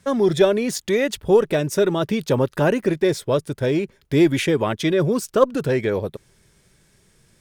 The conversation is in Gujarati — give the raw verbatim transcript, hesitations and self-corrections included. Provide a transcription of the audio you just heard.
પૂનમ મુરજાની સ્ટેજ ફોર કેન્સરમાંથી ચમત્કારિક રીતે સ્વસ્થ થઈ તે વિશે વાંચીને હું સ્તબ્ધ થઈ ગયો હતો.